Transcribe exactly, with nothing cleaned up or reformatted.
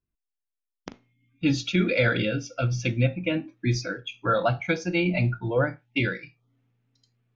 His two areas of significant research were electricity and caloric theory.